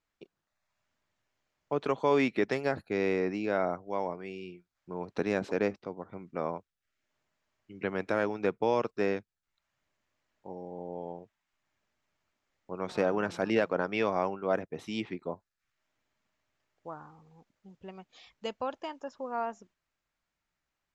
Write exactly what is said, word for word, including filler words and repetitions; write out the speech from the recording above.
Otro hobby que tengas que digas, wow, a mí me gustaría hacer esto, por ejemplo, implementar algún deporte o, o no sé, alguna salida con amigos a un lugar específico. Wow. Deporte, antes jugabas